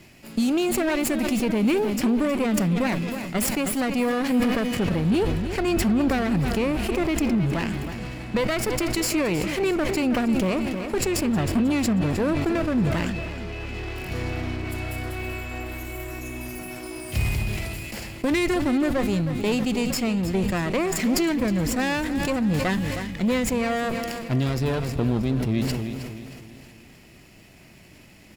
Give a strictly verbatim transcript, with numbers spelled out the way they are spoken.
이민 생활에서 느끼게 되는 정보에 대한 장벽, 에스비에스 라디오 한국어 프로그램이 한인 전문가와 함께 해결해 드립니다. 매달 첫째 주 수요일 한인 법조인과 함께 호주 생활 법률 정보를 꾸며봅니다. 오늘도 법무법인 데이비드 챙 리갈의 장지훈 변호사 함께합니다. 안녕하세요. 안녕하세요. 법무법인 데이비드 챙